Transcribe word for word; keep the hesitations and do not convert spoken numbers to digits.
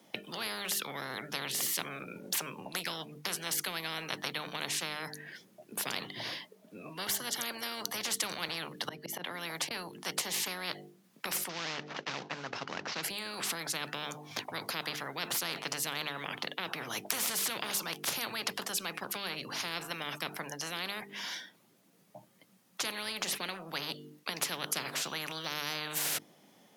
lawyers or there's some some legal business going on that they don't want to share, fine. Most of the time, though, they just don't want you, like we said earlier, too, that to share it before it's out in the public. So if you, for example, wrote copy for a website, the designer mocked it up, you're like, this is so awesome, I can't wait to put this in my portfolio. You have the mock-up from the designer. Generally, you just want to wait until it's actually live